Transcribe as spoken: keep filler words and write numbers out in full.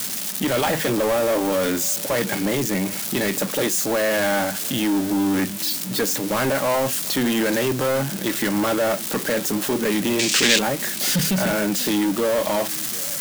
You know, life in Luala was quite amazing. You know, it's a place where you would just wander off to your neighbor if your mother prepared some food that you didn't really like. And so you go off